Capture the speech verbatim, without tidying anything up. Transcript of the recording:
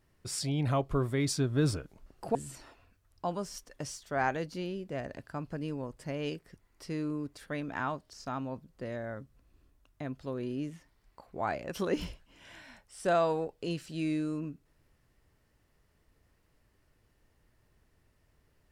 scene? How pervasive is it? It's almost a strategy that a company will take to trim out some of their employees quietly. So if you